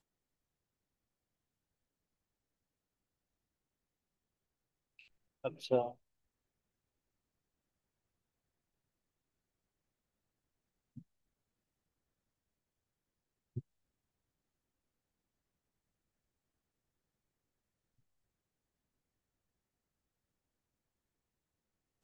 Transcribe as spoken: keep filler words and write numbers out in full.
अच्छा।